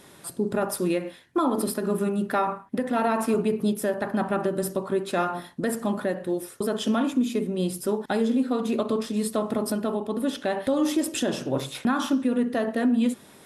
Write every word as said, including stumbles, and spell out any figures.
współpracuje. Mało co z tego wynika. Deklaracje, obietnice tak naprawdę bez pokrycia, bez konkretów. Zatrzymaliśmy się w miejscu, a jeżeli chodzi o tą trzydziestoprocentową podwyżkę, to już jest przeszłość. Naszym priorytetem jest